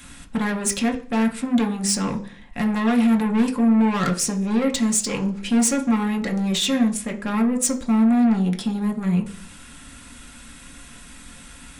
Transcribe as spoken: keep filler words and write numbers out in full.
but I was kept back from doing so, and though I had a week or more of severe testing, peace of mind and the assurance that God would supply my need came at length.